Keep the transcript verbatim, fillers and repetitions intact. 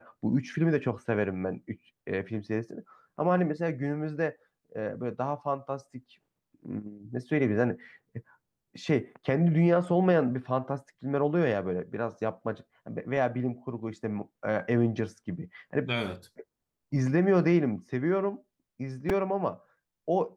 Bu üç filmi de çok severim ben. Üç e, film serisini. Ama hani mesela günümüzde e, böyle daha fantastik ne söyleyebiliriz hani şey kendi dünyası olmayan bir fantastik filmler oluyor ya böyle biraz yapmacık veya bilim kurgu işte e, Avengers gibi. Hani evet. izlemiyor değilim. Seviyorum, izliyorum ama o